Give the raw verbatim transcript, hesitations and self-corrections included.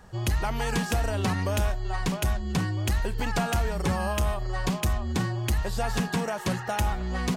La miro y se relambe. El pinta labios rojo. Esa cintura suelta.